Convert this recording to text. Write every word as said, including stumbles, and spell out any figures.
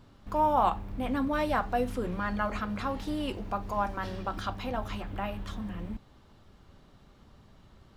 ก็แนะนำว่าอย่าไปฝืนมันเราทำเท่าที่อุปกรณ์มันบังคับให้เราขยับได้เท่านั้น